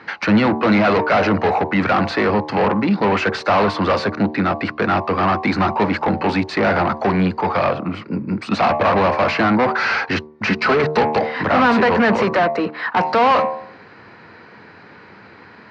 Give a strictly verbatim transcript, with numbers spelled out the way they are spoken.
čo neúplne ja dokážem pochopiť v rámci jeho tvorby, lebo však stále som zaseknutý na tých penátoch a na tých znakových kompozíciách a na koníkoch a zápravu a fašiangoch, že, že čo je toto v rámci Mám pekné citáty. A to